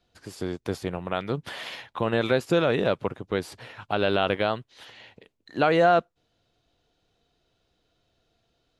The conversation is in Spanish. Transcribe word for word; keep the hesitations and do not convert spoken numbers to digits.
que se- te estoy nombrando con el resto de la vida, porque pues a la larga la vida